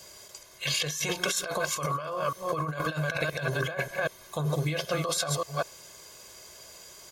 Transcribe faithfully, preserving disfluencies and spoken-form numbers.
El recinto está conformado por una planta rectangular con cubierta en dos aguas.